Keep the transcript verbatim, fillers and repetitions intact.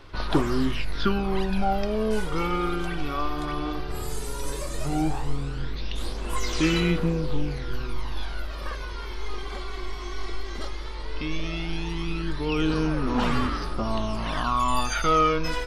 Durch zum Morgen, ja, Buchen, diesen Buchen, die wollen uns verarschen.